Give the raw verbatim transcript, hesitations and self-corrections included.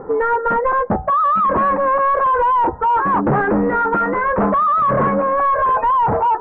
ನಮನ